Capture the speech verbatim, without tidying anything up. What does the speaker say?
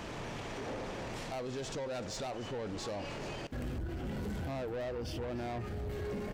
I was just told I have to stop recording, so. Alright, we're out of the store now.